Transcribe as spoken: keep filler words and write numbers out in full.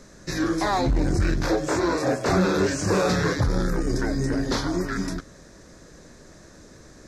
Album.